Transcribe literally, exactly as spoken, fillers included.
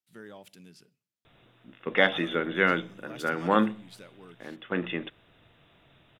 very often, is it? For gases, zone zero and zone one, and twenty and